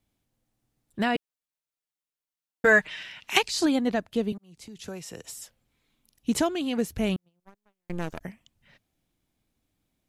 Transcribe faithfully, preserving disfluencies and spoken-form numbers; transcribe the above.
Now, actually ended up giving me two choices. He told me he was paying me one way or another.